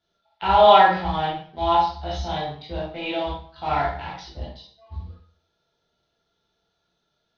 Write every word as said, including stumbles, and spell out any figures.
Alarcon lost a son to a fatal car accident.